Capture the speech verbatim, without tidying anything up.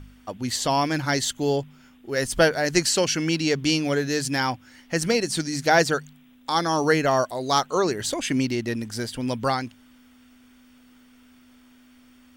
Uh, we saw him in high school. I think social media being what it is now has made it so these guys are on our radar a lot earlier. Social media didn't exist when LeBron